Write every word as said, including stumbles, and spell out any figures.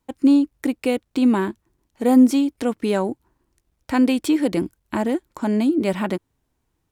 भारतनि क्रिकेट टीमा रणजी ट्र'फीआव थान्दैथि होदों आरो खननै देरहादों।